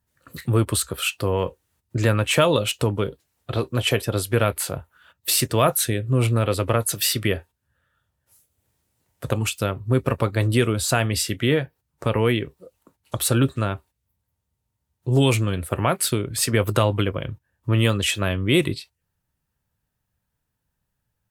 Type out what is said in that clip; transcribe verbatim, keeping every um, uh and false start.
выпусков, что для начала, чтобы ра- начать разбираться в ситуации, нужно разобраться в себе. Потому что мы пропагандируем сами себе порой абсолютно ложную информацию, себе вдалбливаем, в нее начинаем верить.